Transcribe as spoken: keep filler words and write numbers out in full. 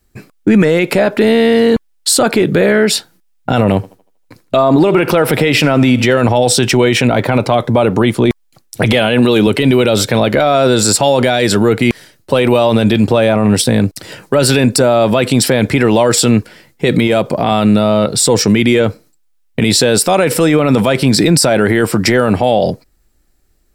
We may, Captain. Suck it, Bears. I don't know. Um, a little bit of clarification on the Jaren Hall situation. I kind of talked about it briefly. Again, I didn't really look into it. I was just kind of like, oh, there's this Hall guy. He's a rookie. Played well and then didn't play. I don't understand. Resident uh, Vikings fan Peter Larson hit me up on uh, social media. And he says, thought I'd fill you in on the Vikings insider here for Jaren Hall.